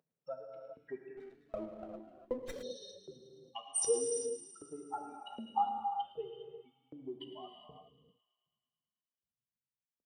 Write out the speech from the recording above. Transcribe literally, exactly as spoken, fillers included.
അത്